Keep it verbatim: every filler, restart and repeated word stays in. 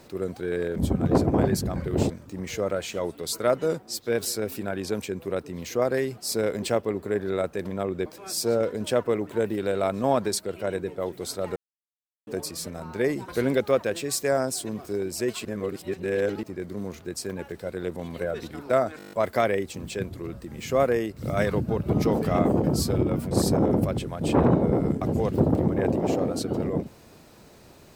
Tură între naționalizăm, mai ales că am reușit Timișoara și autostradă. Sper să finalizăm centura Timișoarei, să înceapă lucrările la terminalul de să înceapă lucrările la noua descărcare de pe autostradă Sân Andrei. Pe lângă toate acestea, sunt zeci de litri de drumuri județene pe care le vom reabilita, parcare aici în centrul Timișoarei, aeroportul Cioca, să, să facem acel acord cu Primăria Timișoara să preluăm